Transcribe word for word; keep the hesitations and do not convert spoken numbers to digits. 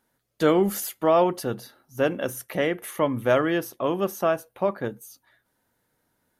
Dove sprouted, then escaped from various oversized pockets.